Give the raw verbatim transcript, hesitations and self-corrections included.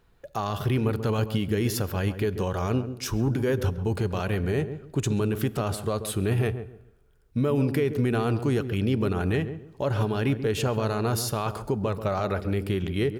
آخری مرتبہ کی گئی صفائی کے دوران چھوٹ گئے دھبوں کے بارے میں کچھ منفی تاثرات سنے ہیں۔ میں ان کے اطمینان کو یقینی بنانے اور ہماری پیشہ ورانہ ساکھ کو برقرار رکھنے کے لیے